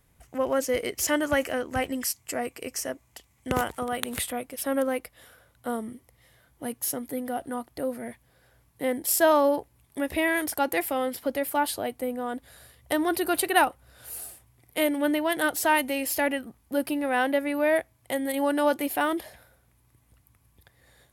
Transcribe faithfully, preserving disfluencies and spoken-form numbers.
what was it? It sounded like a lightning strike, except not a lightning strike. It sounded like, um, like something got knocked over. And so my parents got their phones, put their flashlight thing on, and went to go check it out. And when they went outside, they started looking around everywhere, and then you want to know what they found?